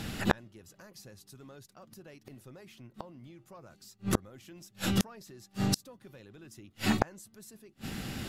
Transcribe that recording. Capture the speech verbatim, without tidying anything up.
and gives access to the most up-to-date information on new products, promotions, prices, stock availability, and specific